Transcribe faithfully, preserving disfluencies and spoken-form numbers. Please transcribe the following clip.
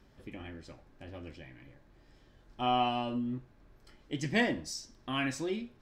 if you don't have your soul. That's how they're saying it here. Um, it depends, honestly.